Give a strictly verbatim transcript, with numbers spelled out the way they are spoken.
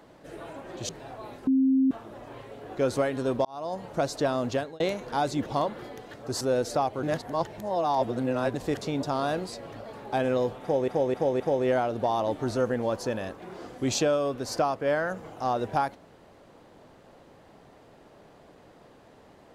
Just goes right into the bottle, press down gently as you pump. This is the stopper next pull within nine to fifteen times, and it'll pull the, pull, the, pull, the, pull the air out of the bottle, preserving what's in it. We show the stop air, uh, the pack